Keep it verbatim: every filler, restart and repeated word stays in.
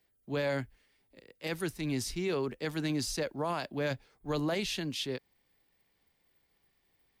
where everything is healed, everything is set right, where relationship